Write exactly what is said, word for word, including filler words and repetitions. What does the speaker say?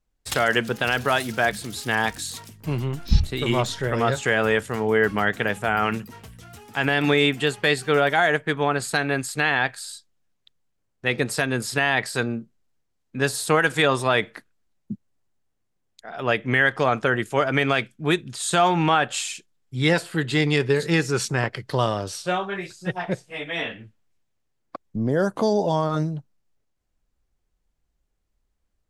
started, but then I brought you back some snacks mm-hmm. to from eat Australia. from Australia from a weird market I found. And then we just basically were like, all right, if people want to send in snacks, they can send in snacks. And this sort of feels like like Miracle on thirty-fourth. I mean, like with so much. Yes, Virginia, there is a snack clause. So many snacks came in. Miracle on